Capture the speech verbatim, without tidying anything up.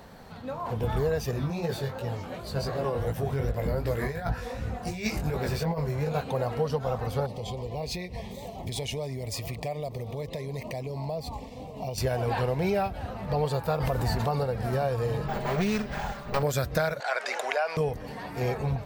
No. Por primera vez el M I E S es quien se hace cargo del refugio del departamento de Rivera y lo que se llaman viviendas con apoyo para personas en situación de calle, que eso ayuda a diversificar la propuesta y un escalón más hacia la autonomía. Vamos a estar participando en actividades de vivir, vamos a estar articulando eh, un